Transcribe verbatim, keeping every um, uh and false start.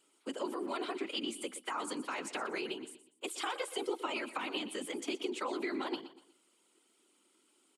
With over one hundred eighty-six thousand five-star ratings, it's time to simplify your finances and take control of your money.